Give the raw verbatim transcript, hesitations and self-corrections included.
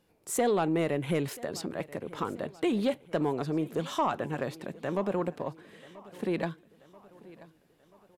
Sällan mer än hälften som räcker upp handen. Det är jättemånga som inte vill ha den här rösträtten. Vad beror det på? Frida?